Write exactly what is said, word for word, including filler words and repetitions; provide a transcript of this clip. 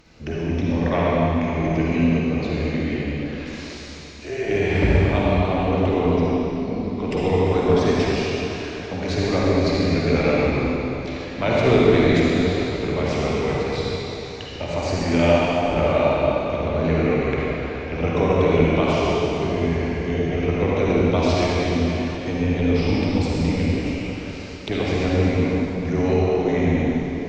dell'ultimo ramo che tenía la canzone che viene. E hanno molto contro quello semplice, aunque seguramente si entenderá. Ma esto del periodismo es más de las fuerzas, la facilidad para, para la melodía, el recorte del paso, eh, el recorte del pase en, en, en los últimos centímetros, que lo señalé yo hoy